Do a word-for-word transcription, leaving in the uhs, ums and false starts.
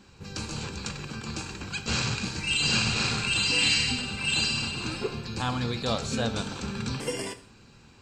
How many we got? Seven.